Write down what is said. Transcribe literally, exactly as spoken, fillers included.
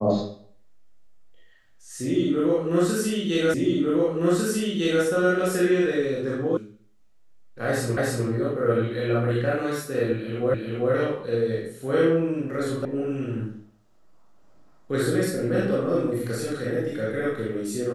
Sí, luego, no sé si llegas, sí, luego, no sé si llegaste a ver la serie de The Boys. Ay, se me, ay, se me olvidó, pero el, el americano este, el, el, güe- el güero, eh, fue un resultado, un, pues un experimento, ¿no? De modificación genética, creo que lo hicieron.